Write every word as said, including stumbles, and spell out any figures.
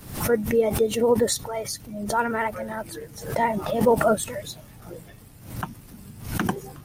offered via digital display screens, automatic announcements, and timetable posters.